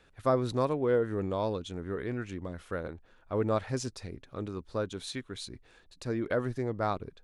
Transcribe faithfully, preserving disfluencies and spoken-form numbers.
If I was not aware of your knowledge and of your energy, my friend, I would not hesitate, under the pledge of secrecy, to tell you everything about it.